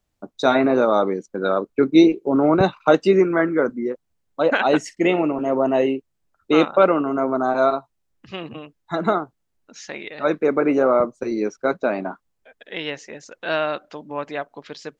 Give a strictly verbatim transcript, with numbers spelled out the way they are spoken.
China जवाब है इसका जवाब, क्योंकि उन्होंने हर चीज इन्वेंट कर दी है भाई। आइसक्रीम उन्होंने बनाई, हाँ। पेपर उन्होंने बनाया, हम्म हम्म, है ना। सही है। भाई पेपर ही जवाब सही है इसका, चाइना। Yes yes. तो बहुत ही आपको फिर से